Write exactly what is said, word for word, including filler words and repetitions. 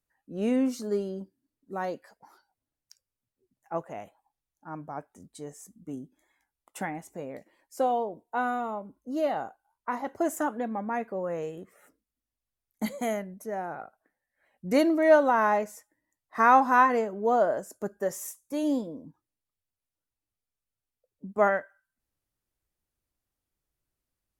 Usually, like, okay, I'm about to just be transparent. So, um, yeah, I had put something in my microwave and uh, didn't realize how hot it was, but the steam burnt.